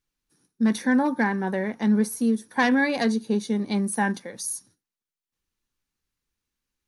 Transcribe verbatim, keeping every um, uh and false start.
maternal grandmother and received primary education in Sandhurst.